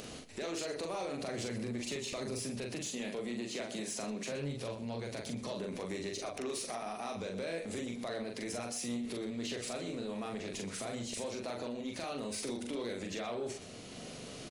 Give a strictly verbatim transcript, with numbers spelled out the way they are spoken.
Ja już żartowałem tak, że gdyby chcieć bardzo syntetycznie powiedzieć, jaki jest stan uczelni, to mogę takim kodem powiedzieć A plus, A A A, B B, wynik parametryzacji, którym my się chwalimy, no mamy się czym chwalić, tworzy taką unikalną strukturę wydziałów.